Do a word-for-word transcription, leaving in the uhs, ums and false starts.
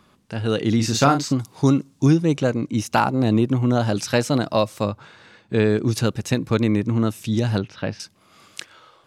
der hedder Elise Sørensen. Hun udvikler den i starten af nitten halvtredserne og får øh, udtaget patent på den i nitten fireoghalvtreds.